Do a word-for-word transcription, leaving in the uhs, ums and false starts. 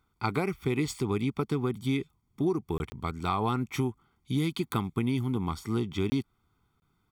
اگر فہرست ؤری پتہٕ ؤری پوٗرٕ پٲٹھۍ بدلاوان چھُ، یہِ ہٮ۪کہِ کمپنی ہُنٛد مسلہٕ جٲری